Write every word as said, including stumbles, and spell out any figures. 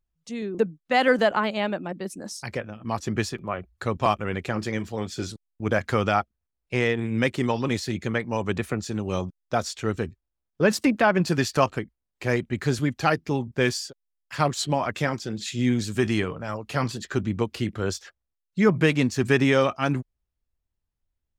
do, the better that I am at my business. I get that. Martin Bissett, my co-partner in Accounting Influencers, would echo that. In making more money so you can make more of a difference in the world. That's terrific. Let's deep dive into this topic, Kate, because we've titled this, How Smart Accountants Use Video. Now, accountants could be bookkeepers. You're big into video, and